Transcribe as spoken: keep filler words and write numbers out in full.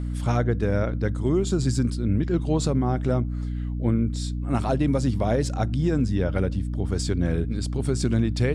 Frage der, der Größe. Sie sind ein mittelgroßer Makler und nach all dem, was ich weiß, agieren Sie ja relativ professionell. Ist Professionalität